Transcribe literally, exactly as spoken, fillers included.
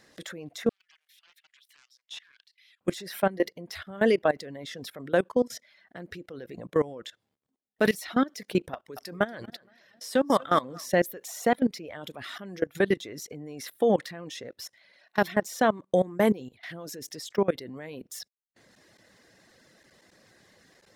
between two hundred and five hundred thousand Kyat, which is funded entirely by donations from locals and people living abroad. But it's hard to keep up with demand. Somo Ang says that seventy out of one hundred villages in these four townships have had some or many houses destroyed in raids.